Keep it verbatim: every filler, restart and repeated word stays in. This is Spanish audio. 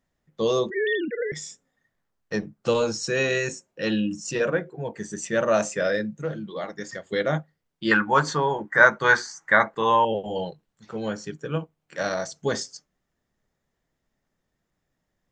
todo. Pues. Entonces, el cierre como que se cierra hacia adentro en lugar de hacia afuera y el bolso queda todo, es, queda todo, ¿cómo decírtelo? Queda expuesto.